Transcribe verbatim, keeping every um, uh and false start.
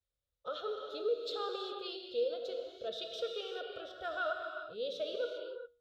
अहं किमिच्छामि इति केनचित् प्रशिक्षकेन पृष्टः एषैव